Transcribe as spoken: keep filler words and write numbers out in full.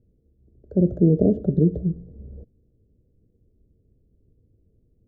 Короткометражка «Бритва».